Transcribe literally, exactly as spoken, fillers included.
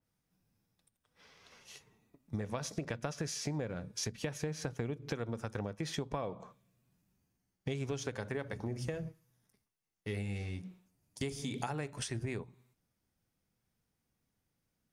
Με βάση την κατάσταση σήμερα, σε ποια θέση θα θεωρείτε ότι θα τερματίσει ο ΠΑΟΚ? Έχει δώσει δεκατρία παιχνίδια ε, και έχει άλλα είκοσι δύο.